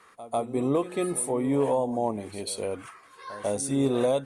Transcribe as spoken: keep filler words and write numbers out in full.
"I've been looking for you all morning," he said, as he led